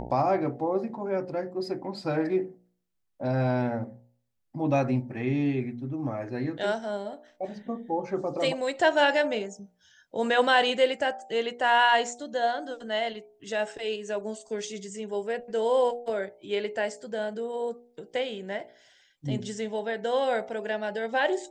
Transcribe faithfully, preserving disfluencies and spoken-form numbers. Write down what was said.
paga, pode correr atrás que você consegue é, mudar de emprego e tudo mais. Aí eu tenho Aham. várias propostas para Tem trabalhar. muita vaga mesmo. O meu marido, ele tá, ele tá estudando, né? Ele já fez alguns cursos de desenvolvedor e ele tá estudando o T I, né? Tem desenvolvedor, programador, vários